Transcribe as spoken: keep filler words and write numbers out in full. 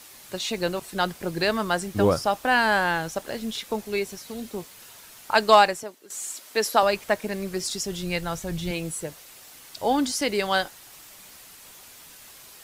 tá chegando ao final do programa, mas então Boa. só pra, só pra gente concluir esse assunto, agora, se, se o pessoal aí que tá querendo investir seu dinheiro na nossa audiência, onde seriam a,